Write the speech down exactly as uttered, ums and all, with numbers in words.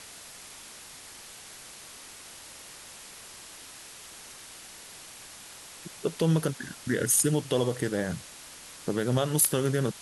بالظبط، هم كانوا بيقسموا الطلبة كده يعني. طب يا جماعة، النص درجة دي أنا